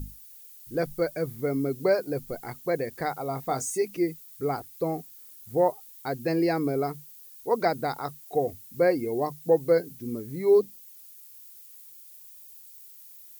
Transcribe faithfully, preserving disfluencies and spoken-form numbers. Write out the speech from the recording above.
Le ƒe eve megbe le ƒe akpe ɖeka alafa asieke blaatɔ̃ vɔ adelia me la, wogada akɔ be yewoakpɔ be dumeviwo